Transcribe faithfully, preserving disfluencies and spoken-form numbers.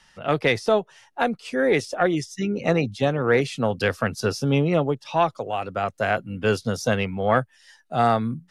Okay, so I'm curious, are you seeing any generational differences? I mean, you know, we talk a lot about that in business anymore. Um,